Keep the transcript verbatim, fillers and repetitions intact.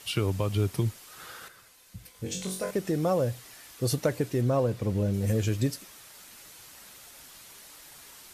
našeho budžetu. Vieš, to sú také tie malé, to sú také tie malé problémy, hej, že vždycky